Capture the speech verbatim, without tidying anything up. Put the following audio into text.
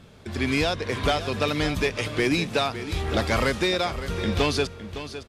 Trinidad está totalmente expedita la carretera, entonces... entonces